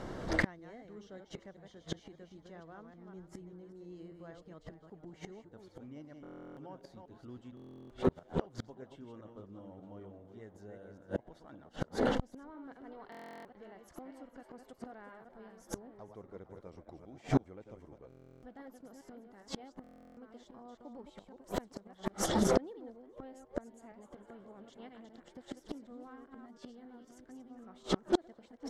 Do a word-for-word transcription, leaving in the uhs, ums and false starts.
tkaniach. Dużo ciekawych rzeczy się dowiedziałam, między innymi właśnie o tym Kubusiu. Te wspomnienia emocji tych ludzi, to wzbogaciło na pewno moją wiedzę o powstaniu. Poznałam panią Ewę Bielecką, córkę konstruktora pojazdu. Autorkę reportażu Kubuś, Wioletta Wróbel. Opowiadając mi o swoim tacie, my też o Kubusiu, powstańcu warszawskim. To nie był pojazd pancerny tylko i wyłącznie, ale to przede wszystkim była nadzieja na odzyskanie wolności. Dlatego się na tym